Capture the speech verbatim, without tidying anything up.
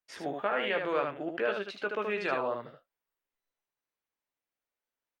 Słuchaj, ja byłam głupia, że ci to powiedziałam.